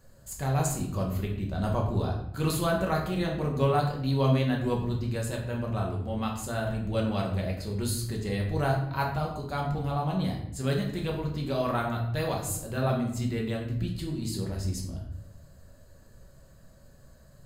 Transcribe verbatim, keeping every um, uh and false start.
Eskalasi konflik di Tanah Papua. Kerusuhan terakhir yang bergolak di Wamena dua puluh tiga September lalu memaksa ribuan warga eksodus ke Jayapura atau ke kampung halamannya. Sebanyak tiga puluh tiga orang tewas dalam insiden yang dipicu isu rasisme.